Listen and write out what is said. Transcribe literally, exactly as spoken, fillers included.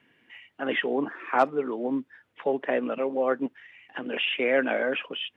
and his own have their own full-time litter warden, and they're sharing hours, which